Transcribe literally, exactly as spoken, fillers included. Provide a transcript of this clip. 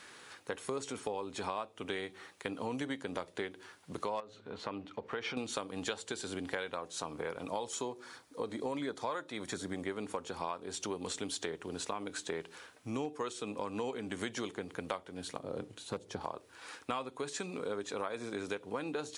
that first of all, jihad today can only be conducted because some oppression, some injustice has been carried out somewhere. And also, or the only authority which has been given for jihad is to a Muslim state, to an Islamic state. No person or no individual can conduct an Islam, uh, such jihad. Now, the question uh, which arises is that when does